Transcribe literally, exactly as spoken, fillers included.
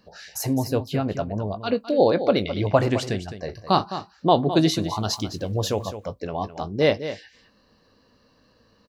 専門性を極めたものがあると、やっぱりね、呼ばれる人になったりとか、まあ僕自身も話聞いてて面白かったっていうのはあったんで、